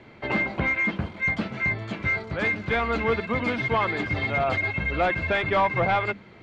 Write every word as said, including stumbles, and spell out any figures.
Ladies and gentlemen, we're the Boogaloo Swamis, and uh, we'd like to thank you all for having us.